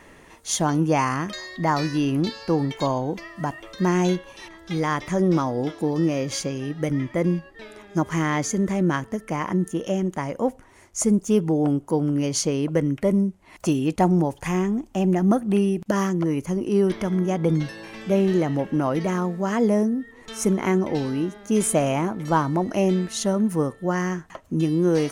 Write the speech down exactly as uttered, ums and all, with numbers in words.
Soạn giả, đạo diễn tuồng cổ Bạch Mai là thân mẫu của nghệ sĩ Bình Tinh. Ngọc Hà xin thay mặt tất cả anh chị em tại Úc xin chia buồn cùng nghệ sĩ Bình Tinh. Chỉ trong một tháng em đã mất đi ba người thân yêu trong gia đình. Đây là một nỗi đau quá lớn. Xin an ủi, chia sẻ và mong em sớm vượt qua. Những người